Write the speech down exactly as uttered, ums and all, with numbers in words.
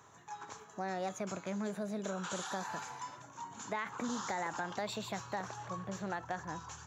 Bueno, ya sé porque es muy fácil romper caja. Das clic a la pantalla y ya está. Rompes una caja.